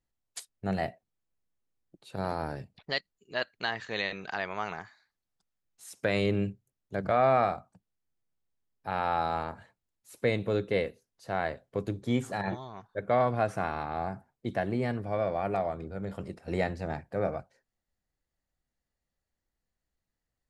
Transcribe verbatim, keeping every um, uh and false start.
นั่นแหละใช่แล้วแล้วนายเคยเรียนอะไรมาบ้างนะสเปนแล้วก็อ่าสเปนโปรตุเกสใช่โปรตุกีสอ๋ออ่ะแล้วก็ภาษาอิตาเลียนเพราะแบบว่าเราอะมีเพื่อนเป็นคนอิตาเลียนใช่ไหมก็แบบว่า